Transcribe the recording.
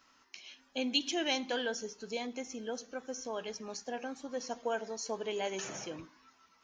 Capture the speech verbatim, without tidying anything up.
En dicho evento los estudiantes y los profesores mostraron su desacuerdo sobre la decisión.